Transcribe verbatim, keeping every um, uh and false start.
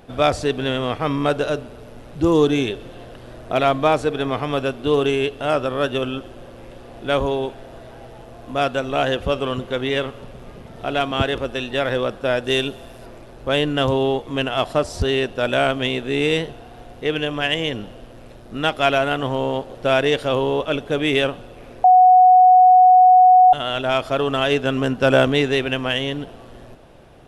अब्बास इब्न मोहम्मद अद्दूरी अल-अब्बास इब्न मोहम्मद अद्दूरी हाज़ा रजुल लहू बादल्लाहि फ़ज़्लुन कबीर अला मारिफ़तिल जर्ह व तादील व इन्नहु मिन अख़स्सि तलामीज़ी इब्न मईन नक़ल अन्हु तारीख़हु अल-कबीर अल-आख़रून अय्ज़न मिन तलामीज़ इब्न मईन